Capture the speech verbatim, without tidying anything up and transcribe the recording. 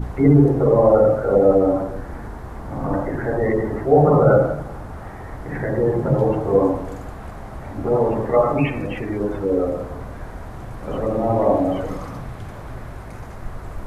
пенисового, э, исходя из опыта, исходя из того, что было уже пропущено через э, журналы наших